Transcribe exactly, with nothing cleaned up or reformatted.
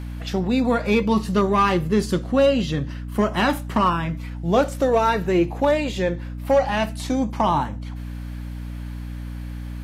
we were able to derive this equation for f prime. Let's derive the equation for f two prime.